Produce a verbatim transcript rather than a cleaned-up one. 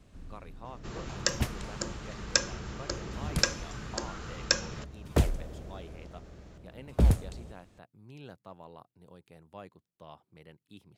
Kari Haakkonen kaikenlaisia A T K-ihmisoikeusaiheita ja ennen kaikkea sitä, että millä tavalla ne oikein vaikuttaa meidän ihmis